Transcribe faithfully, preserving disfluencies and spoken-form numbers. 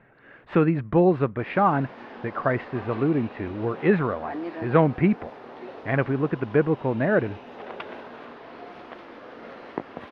So these bulls of Bashan that Christ is alluding to were Israelites, his own people. And if we look at the biblical narrative,